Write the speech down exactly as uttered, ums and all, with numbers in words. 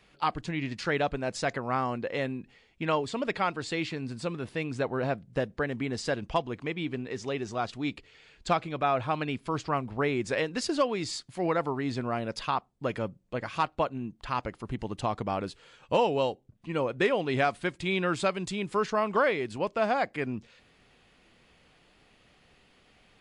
opportunity to trade up in that second round. And, you know, some of the conversations and some of the things that were have that Brandon Beane has said in public, maybe even as late as last week, talking about how many first round grades. And this is always, for whatever reason, Ryan, a top, like a, like a hot button topic for people to talk about is, oh, well, you know, they only have fifteen or seventeen first round grades. What the heck? And